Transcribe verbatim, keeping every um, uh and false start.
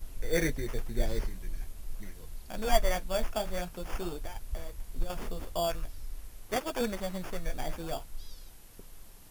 erityisesti jää esiintymään? Niin mä mietin, että voisiko se johtua siitä, että joskus on joku ihmisen sen synnynnäisiä jo.